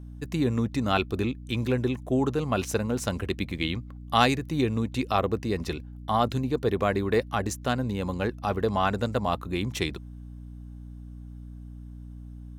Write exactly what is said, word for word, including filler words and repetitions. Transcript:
ആയിരത്തി എണ്ണൂറ്റി നാല്പതിൽ ഇംഗ്ലണ്ടിൽ കൂടുതൽ മത്സരങ്ങൾ സംഘടിപ്പിക്കുകയും ആയിരത്തി എണ്ണൂറ്റി അറുപത്തിയഞ്ചിൽ ആധുനിക പരിപാടിയുടെ അടിസ്ഥാന നിയമങ്ങൾ അവിടെ മാനദണ്ഡമാക്കുകയും ചെയ്തു.